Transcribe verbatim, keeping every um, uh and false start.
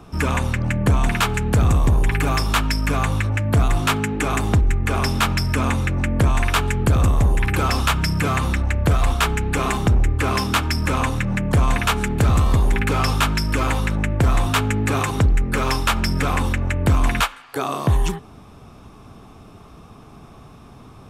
Go, go, go, go, go, go, go, go, go, go, go, go, go, go, go, go, go, go, go, go, go, go, go, go, go, go.